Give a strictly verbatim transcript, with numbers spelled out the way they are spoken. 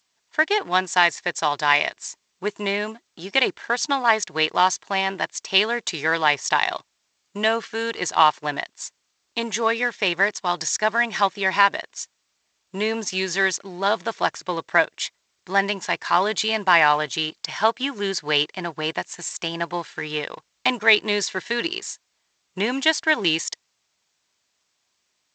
Forget one-size-fits-all diets. With Noom, you get a personalized weight loss plan that's tailored to your lifestyle. No food is off-limits. Enjoy your favorites while discovering healthier habits. Noom's users love the flexible approach, blending psychology and biology to help you lose weight in a way that's sustainable for you. And great news for foodies. Noom just released